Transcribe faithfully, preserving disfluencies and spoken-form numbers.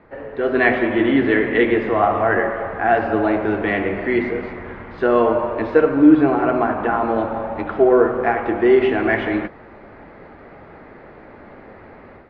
It doesn't actually get easier, it gets a lot harder as the length of the band increases. So instead of losing a lot of my abdominal and core activation, I'm actually